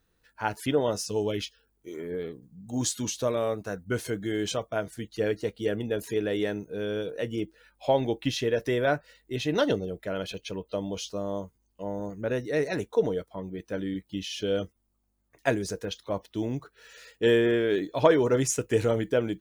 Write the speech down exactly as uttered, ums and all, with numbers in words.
hát finoman szóval is ö, gusztustalan, tehát böfögős, apám füttye, ötyek, ilyen mindenféle ilyen ö, egyéb hangok kíséretével, és én nagyon-nagyon kellemeset csalódtam most, a, a, mert egy elég komolyabb hangvételű kis ö, előzetest kaptunk. A hajóra visszatérve, amit említ,